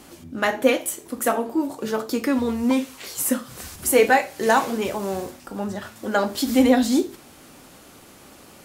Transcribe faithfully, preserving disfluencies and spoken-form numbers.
ma tête, faut que ça recouvre, genre qu'il n'y ait que mon nez qui sorte. Vous savez pas, là on est en, comment dire, on a un pic d'énergie.